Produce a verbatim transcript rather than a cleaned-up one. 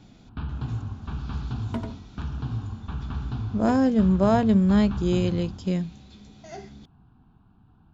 валим валим на гелике